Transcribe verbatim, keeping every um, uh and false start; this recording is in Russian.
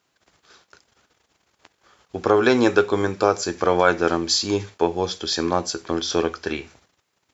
управление документацией провайдера мси по госту семнадцать ноль сорок три